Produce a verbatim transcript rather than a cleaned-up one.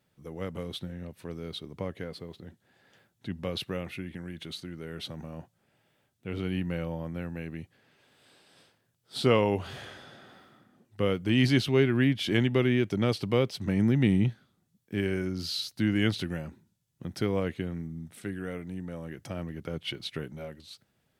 the web hosting up for this or the podcast hosting to Buzzsprout. I'm sure you can reach us through there somehow. There's an email on there maybe. So, but the easiest way to reach anybody at the Nuts to Butts, mainly me, is through the Instagram until I can figure out an email. I get time to get that shit straightened out because